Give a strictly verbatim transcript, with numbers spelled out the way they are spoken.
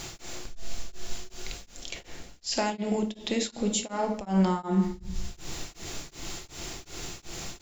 салют ты скучал по нам